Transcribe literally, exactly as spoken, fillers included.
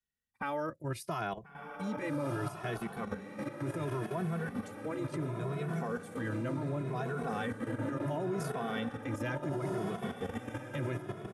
power, or style, eBay Motors has you covered. With over one hundred twenty-two million parts for your number one ride or die, you'll always find exactly what you're looking for. And with